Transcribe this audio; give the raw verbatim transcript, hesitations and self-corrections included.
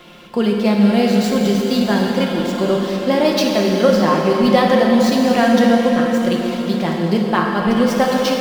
con le che hanno reso suggestiva al crepuscolo la recita del rosario guidata da Monsignor Angelo Comastri, vicario del Papa per lo Stato